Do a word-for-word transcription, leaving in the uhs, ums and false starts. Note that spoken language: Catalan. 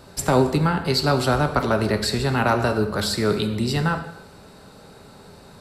Aquesta última és la usada per la Direcció General d'Educació Indígena